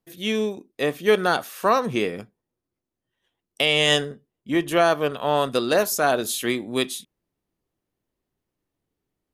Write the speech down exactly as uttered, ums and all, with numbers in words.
if you if you're not from here and you're driving on the left side of the street, which